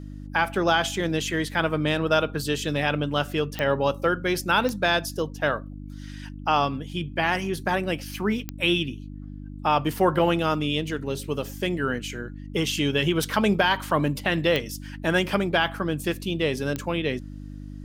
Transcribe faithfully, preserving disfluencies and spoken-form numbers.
after last year and this year, he's kind of a man without a position. They had him in left field, terrible. At third base, not as bad, still terrible. Um, he bat he was batting like three eighty uh, before going on the injured list with a finger injury issue that he was coming back from in ten days, and then coming back from in fifteen days, and then twenty days.